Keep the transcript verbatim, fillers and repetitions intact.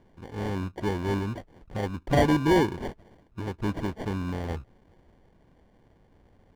uh, Joe Williams, called the Patty Blues. Here's a picture from uh,